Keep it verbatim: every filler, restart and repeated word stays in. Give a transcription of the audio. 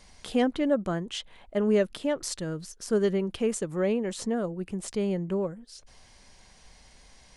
camped in a bunch, and we have camp stoves so that in case of rain or snow we can stay indoors.